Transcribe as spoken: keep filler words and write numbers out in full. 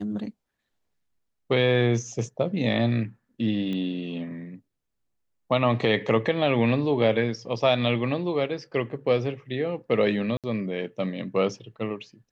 Hombre. Pues está bien. Y bueno, aunque creo que en algunos lugares, o sea, en algunos lugares creo que puede hacer frío, pero hay unos donde también puede hacer calorcito.